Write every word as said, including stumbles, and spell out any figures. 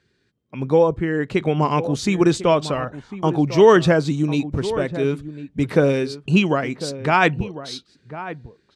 I'm going to go up here, kick with my uncle, see what his thoughts are. Uncle George has a unique perspective because he writes guidebooks.